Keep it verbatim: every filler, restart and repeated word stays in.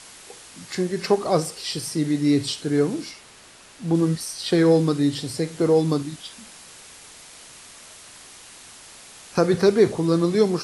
Çünkü çok az kişi C B D yetiştiriyormuş. Bunun bir şey olmadığı için, sektör olmadığı için. Tabii tabii kullanılıyormuş.